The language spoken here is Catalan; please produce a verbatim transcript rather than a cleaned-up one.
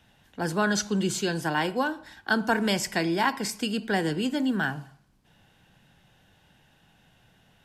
Les bones condicions de l'aigua han permès que el llac estigui ple de vida animal.